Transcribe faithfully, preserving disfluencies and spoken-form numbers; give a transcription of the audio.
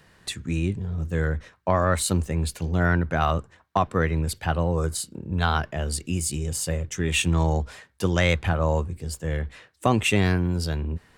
to read. You know, there are some things to learn about operating this pedal. It's not as easy as, say, a traditional delay pedal because there are functions and